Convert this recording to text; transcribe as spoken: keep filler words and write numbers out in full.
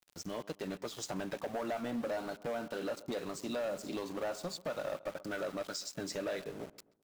¿no? Que tiene pues justamente como la membrana que va entre las piernas y las y los brazos para, para generar más resistencia al aire, ¿no?